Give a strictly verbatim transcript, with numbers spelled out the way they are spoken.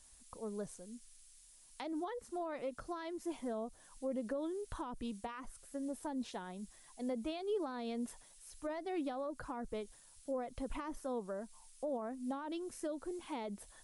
or listen. And once more it climbs a hill where the golden poppy basks in the sunshine, and the dandelions spread their yellow carpet for it to pass over, or, nodding silken heads,